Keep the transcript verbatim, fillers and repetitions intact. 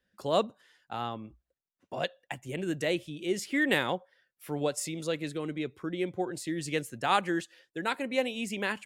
club. Um, but at the end of the day, he is here now for what seems like is going to be a pretty important series against the Dodgers. They're not going to be any easy matchup.